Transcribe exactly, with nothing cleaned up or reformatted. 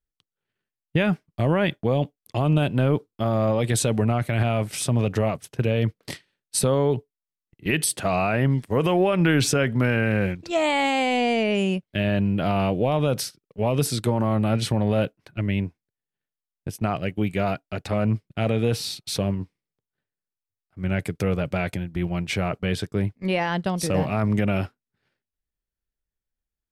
Yeah. All right. Well, on that note, uh, like I said, we're not going to have some of the drops today. So it's time for the Wonder segment. Yay. And uh, while that's while this is going on, I just want to let, I mean, it's not like we got a ton out of this. So I'm, I mean, I could throw that back and it'd be one shot basically. Yeah, don't do so that. So I'm going to,